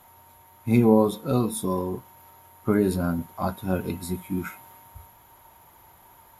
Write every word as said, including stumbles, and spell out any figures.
He was also present at her execution.